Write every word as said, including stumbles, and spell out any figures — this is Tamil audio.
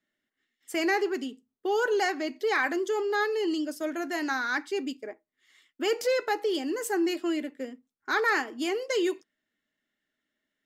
சேனாதிபதி, போர்ல வெற்றி அடைஞ்சோம்னான்னு நீங்க சொல்றத நான் ஆட்சேபிக்கிறேன். வெற்றியை பத்தி என்ன சந்தேகம் இருக்கு? ஆனா எந்த யுக்